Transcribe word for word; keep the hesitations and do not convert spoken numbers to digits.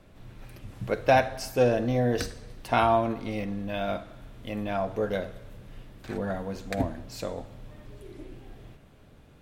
But that's the nearest town in uh, in Alberta to where I was born. So